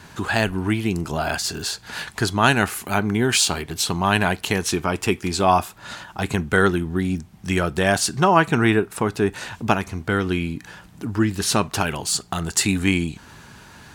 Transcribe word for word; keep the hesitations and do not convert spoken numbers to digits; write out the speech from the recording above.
who had reading glasses, because mine are, I'm nearsighted, so mine I can't see. If I take these off, I can barely read the Audacity. No, I can read it for the, but I can barely read the subtitles on the T V.